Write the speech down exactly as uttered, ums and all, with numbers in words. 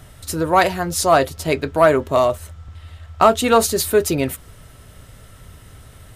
to the right hand side to take the bridle path. Archie lost his footing in